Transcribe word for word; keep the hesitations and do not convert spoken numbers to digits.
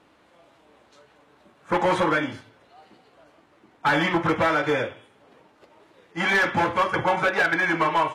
Il faut qu'on s'organise. Ali nous prépare la guerre. Il est important, c'est comme vous avez dit, amener les mamans.